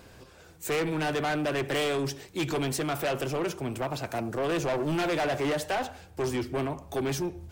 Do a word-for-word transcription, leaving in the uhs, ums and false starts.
fem una demanda de preus i comencem a fer altres obres, com ens va passar a Can Rodes, o alguna vegada que ja estàs, doncs dius, bueno, com és un,